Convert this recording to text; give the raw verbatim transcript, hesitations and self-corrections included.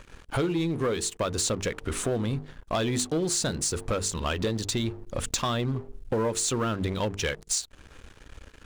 Wholly engrossed by the subject before me, I lose all sense of personal identity, of time, or of surrounding objects.